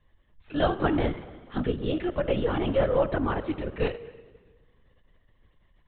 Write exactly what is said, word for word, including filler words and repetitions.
Slow பண்ணு, அங்க ஏகப்பட்ட யானைங்க ரோட்டை மறைச்சிட்டு இருக்கு.